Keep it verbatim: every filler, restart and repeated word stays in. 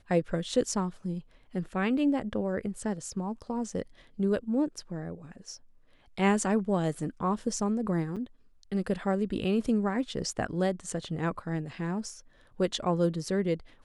I approached it softly, and finding that door inside a small closet, knew at once where I was. As I was in office on the ground, and it could hardly be anything righteous that led to such an outcry in the house, which, although deserted,